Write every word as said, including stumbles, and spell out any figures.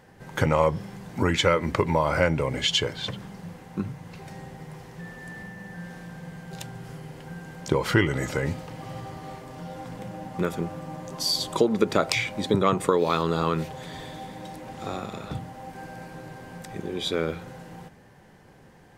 Can I reach out and put my hand on his chest? Mm-hmm. Do I feel anything? Nothing. It's cold to the touch. He's been gone for a while now, and uh, there's a